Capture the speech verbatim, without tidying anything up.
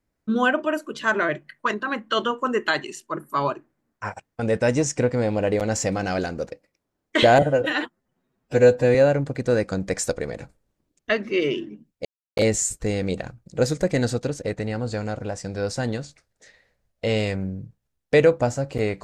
Muero por escucharlo. A ver, cuéntame todo con detalles, por favor. Ah, con detalles creo que me demoraría una semana hablándote. Dar- pero te voy a dar un poquito de contexto primero. Ok. Este, mira, resulta que nosotros eh, teníamos ya una relación de dos años, em, pero pasa que